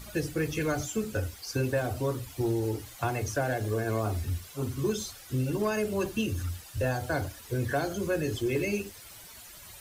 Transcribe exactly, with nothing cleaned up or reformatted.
șaptesprezece la sută sunt de acord cu anexarea Groenlandului. În plus, nu are motiv de atac. În cazul Venezuelei,